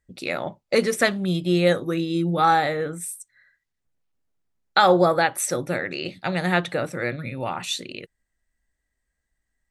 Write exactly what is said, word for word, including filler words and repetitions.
Thank you. It just immediately was, oh, well, that's still dirty. I'm going to have to go through and rewash these.